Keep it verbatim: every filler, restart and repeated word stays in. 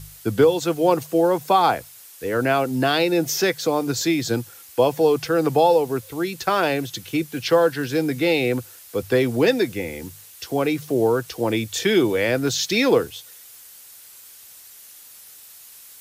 The Bills have won four of five. They are now nine and six on the season. Buffalo turned the ball over three times to keep the Chargers in the game, but they win the game twenty-four twenty-two. And the Steelers